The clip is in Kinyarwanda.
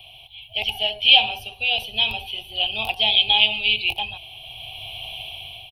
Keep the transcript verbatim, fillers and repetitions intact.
Yagize ati “Amasoko yose ni amasezerano ajyanye n'ayo muri leta nta